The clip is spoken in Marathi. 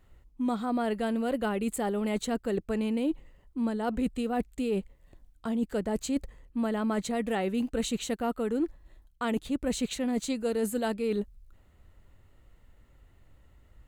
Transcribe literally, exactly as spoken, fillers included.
महामार्गांवर गाडी चालवण्याच्या कल्पनेने मला भीती वाटतेय आणि कदाचित मला माझ्या ड्रायव्हिंग प्रशिक्षकाकडून आणखी प्रशिक्षणाची गरज लागेल.